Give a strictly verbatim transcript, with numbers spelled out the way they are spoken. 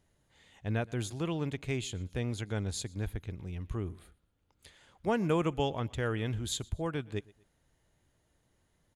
and that there's little indication things are going to significantly improve. One notable Ontarian who supported the